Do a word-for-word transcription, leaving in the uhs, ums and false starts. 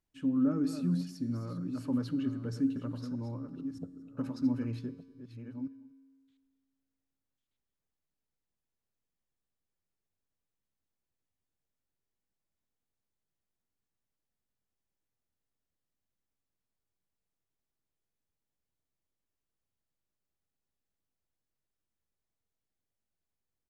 là aussi, ou si c'est une, euh, une information que j'ai vu passer et qui n'est pas forcément, euh, pas forcément vérifiée.